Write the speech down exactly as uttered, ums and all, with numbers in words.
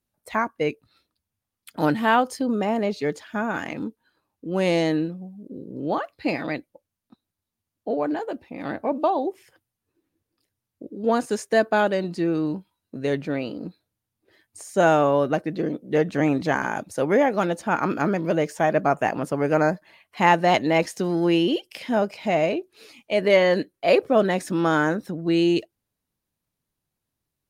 topic on how to manage your time when one parent or another parent or both wants to step out and do their dream. So like the dream, their dream job. So we are going to talk. I'm, I'm really excited about that one. So we're going to have that next week. Okay. And then April next month, we